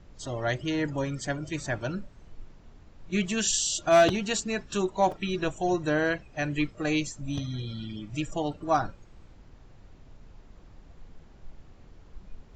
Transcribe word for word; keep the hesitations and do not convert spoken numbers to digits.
So right here, Boeing seven three seven. You just uh, you just need to copy the folder and replace the default one.